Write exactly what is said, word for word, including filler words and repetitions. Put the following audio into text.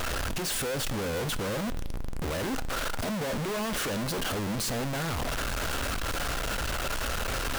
His first words were, "Well, and what do our friends at home say now?"